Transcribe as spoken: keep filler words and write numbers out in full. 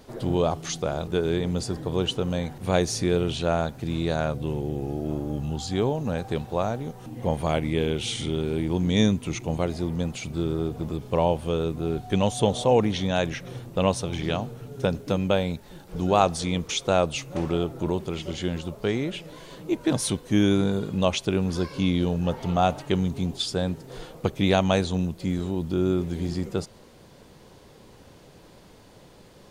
Estou a apostar. Em Macedo Cavaleiros também vai ser já criado o museu, não é, templário, com vários elementos, com vários elementos de, de, de prova de, que não são só originários da nossa região, portanto também doados e emprestados por, por outras regiões do país. E penso que nós teremos aqui uma temática muito interessante para criar mais um motivo de, de visita.